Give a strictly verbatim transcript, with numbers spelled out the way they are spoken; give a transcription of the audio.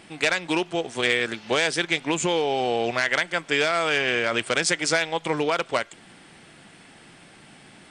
un gran grupo, fue, voy a decir que incluso una gran cantidad de, a diferencia quizás en otros lugares, pues aquí